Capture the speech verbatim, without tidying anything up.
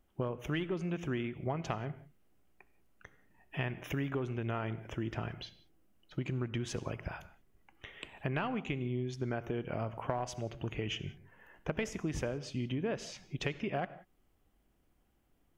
Well, three goes into three one time, and three goes into nine three times. So we can reduce it like that. And now we can use the method of cross multiplication. That basically says you do this. You take the x,